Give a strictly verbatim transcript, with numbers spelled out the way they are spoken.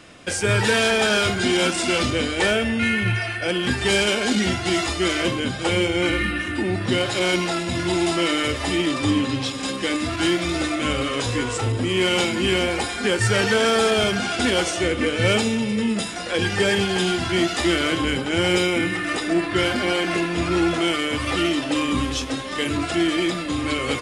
سلام يا سلام ألقاني بكلام وكأنه ما فيش كان بينا خصام. يا يا يا سلام يا سلام ألقاني بكلام وكأنه ما فيش كان بينا